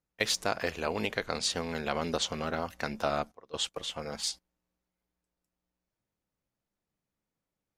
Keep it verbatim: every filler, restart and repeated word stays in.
Esta es la única canción en la banda sonora cantada por dos personas.